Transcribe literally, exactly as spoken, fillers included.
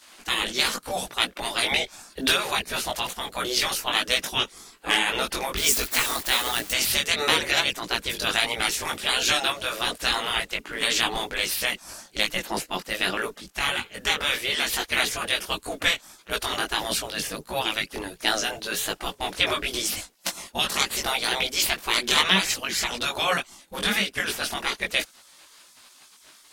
Dans l'Hircourt, près de Pont-Rémy, deux voitures sont entrées en collision sur la D trois. Un automobiliste de quarante et un ans est décédé malgré les tentatives de réanimation et puis un jeune homme de vingt et un ans a été plus légèrement blessé. Il a été transporté vers l'hôpital d'Abbeville. La circulation a dû être coupée le temps d'intervention des secours avec une quinzaine de sapeurs-pompiers mobilisés. Autre accident hier midi, cette fois à Gamache, rue Charles de Gaulle, où deux véhicules se sont percutés.